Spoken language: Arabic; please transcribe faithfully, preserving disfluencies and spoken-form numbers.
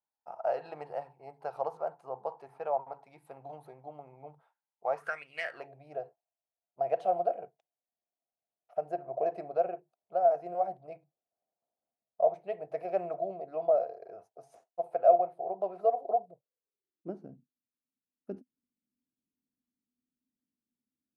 اقل من الاهلي. انت خلاص بقى، انت ظبطت الفرقه وعمال تجيب في نجوم في نجوم ونجوم، وعايز تعمل نقله كبيره. ما جاتش على المدرب. هنزل بكواليتي المدرب؟ لا، عايزين واحد نجم. هو مش نجم، انت كده النجوم اللي هم الصف الاول في اوروبا بيفضلوا في اوروبا مثلا.